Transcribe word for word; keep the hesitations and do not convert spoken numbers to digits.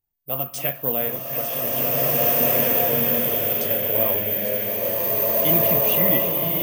Another tech-related question. Tech world. In computing,